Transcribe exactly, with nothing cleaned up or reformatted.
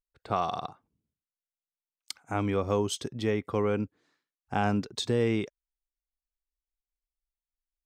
Ta. I'm your host, Jay Curran, and today